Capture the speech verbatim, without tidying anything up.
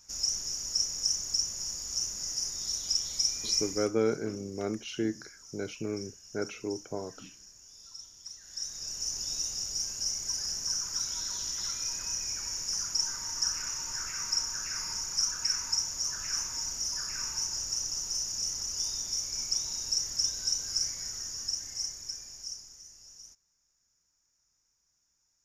What's the weather in Manchik National Natural Park?